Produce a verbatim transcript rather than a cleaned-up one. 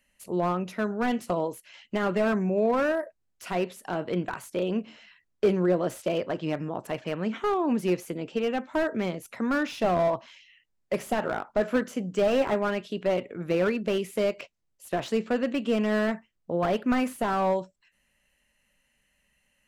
long-term rentals. Now, there are more types of investing in real estate. Like you have multifamily homes, you have syndicated apartments, commercial, et cetera. But for today, I want to keep it very basic, especially for the beginner like myself.